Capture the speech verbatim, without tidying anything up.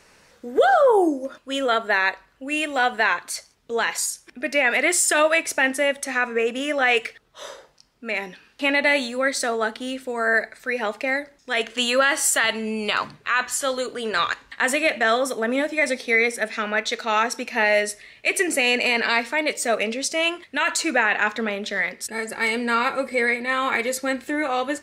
Woo! We love that. We love that. Bless. But damn, it is so expensive to have a baby. Like, man. Canada, you are so lucky for free healthcare. Like, the U S said no, absolutely not. As I get bills, let me know if you guys are curious of how much it costs, because it's insane and I find it so interesting. Not too bad after my insurance. Guys, I am not okay right now. I just went through all this